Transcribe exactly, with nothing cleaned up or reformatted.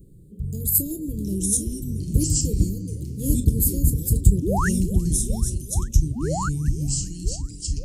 और सौरमंडल में बुध के बाद यह दूसरा सबसे छोटा ग्रह है।